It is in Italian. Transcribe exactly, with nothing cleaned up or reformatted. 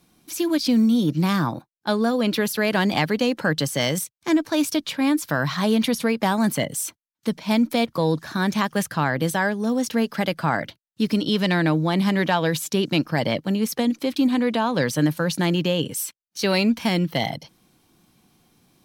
See what you need now. A low interest rate on everyday purchases and a place to transfer high interest rate balances. The PenFed Gold Contactless Card is our lowest rate credit card. You can even earn a one hundred dollars statement credit when you spend fifteen hundred dollars in the first ninety days. Join PenFed.